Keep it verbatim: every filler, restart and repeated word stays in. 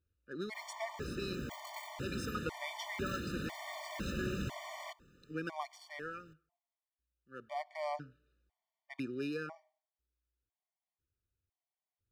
Like, we would expect to see maybe some of the matriarchs of the history, women like Sarah, Rebecca, maybe Leah.